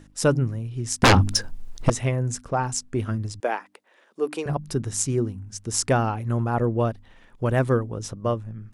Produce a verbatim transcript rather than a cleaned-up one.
Suddenly he stopped, his hands clasped behind his back, looking up to the ceilings, the sky, no matter what, whatever was above him.